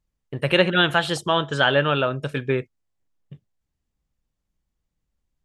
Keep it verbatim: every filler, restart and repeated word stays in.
انت كده كده ما ينفعش تسمعه وانت زعلان ولا وانت في البيت.